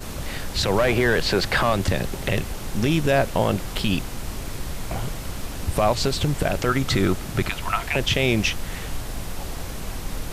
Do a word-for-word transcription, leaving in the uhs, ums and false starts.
So right here it says content, and leave that on keep. File system FAT thirty-two, because we're not going to change